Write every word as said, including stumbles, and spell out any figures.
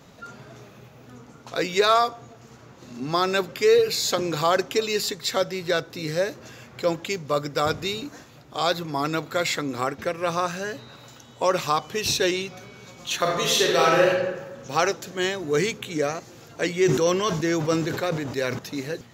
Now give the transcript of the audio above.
या मानव के संहार के लिए शिक्षा दी जाती है, क्योंकि बगदादी आज मानव का संहार कर रहा है और हाफिज सईद छब्बीस ग्यारह भारत में वही किया। ये दोनों देवबंद का विद्यार्थी है।